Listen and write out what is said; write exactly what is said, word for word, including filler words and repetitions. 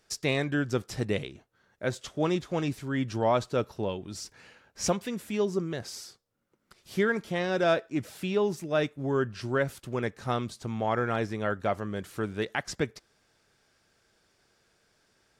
standards of today, as twenty twenty-three draws to a close, something feels amiss. Here in Canada, it feels like we're adrift when it comes to modernizing our government for the expectation